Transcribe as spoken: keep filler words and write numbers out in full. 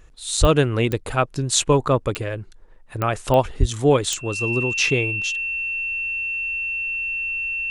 Suddenly the captain spoke up again, and I thought his voice was a little changed.